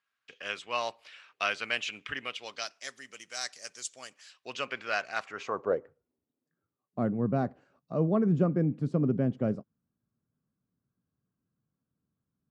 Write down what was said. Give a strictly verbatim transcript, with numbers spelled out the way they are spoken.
as well. Uh, as I mentioned, pretty much well got everybody back at this point. We'll jump into that after a short break. All right, and we're back. I wanted to jump into some of the bench guys.